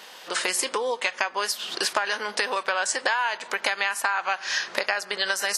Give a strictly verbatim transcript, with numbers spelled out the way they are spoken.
do Facebook, acabou espalhando um terror pela cidade, porque ameaçava pegar as meninas na